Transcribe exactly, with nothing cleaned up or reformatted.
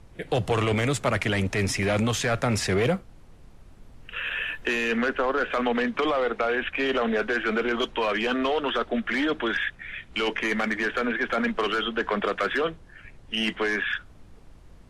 ¿O por lo menos para que la intensidad no sea tan severa? Eh, hasta el momento la verdad es que la unidad de gestión de riesgo todavía no nos ha cumplido, pues lo que manifiestan es que están en procesos de contratación y pues